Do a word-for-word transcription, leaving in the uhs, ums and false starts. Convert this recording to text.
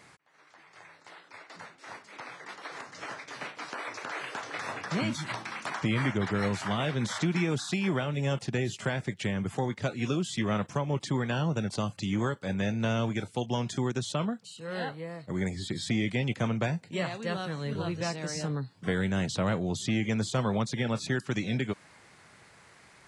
The Indigo Girls live in Studio C, rounding out today's traffic jam. Before we cut you loose, you're on a promo tour now, then it's off to Europe, and then uh, we get a full-blown tour this summer? Sure, yeah. yeah. Are we going to see you again? You coming back? Yeah, yeah we definitely. Love, we we'll be back this, this summer. Very nice. All right, well, we'll see you again this summer. Once again, let's hear it for the Indigo